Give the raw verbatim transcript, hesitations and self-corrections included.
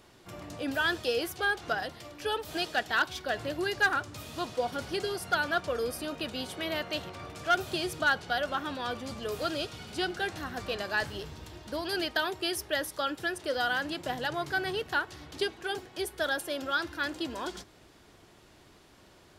इमरान के इस बात पर ट्रंप ने कटाक्ष करते हुए कहा, वो बहुत ही दोस्ताना पड़ोसियों के बीच में रहते हैं। ट्रंप की इस बात पर वहां मौजूद लोगों ने जमकर ठहाके लगा दिए। दोनों नेताओं के इस प्रेस कॉन्फ्रेंस के दौरान ये पहला मौका नहीं था जब ट्रंप इस तरह से इमरान खान की मौत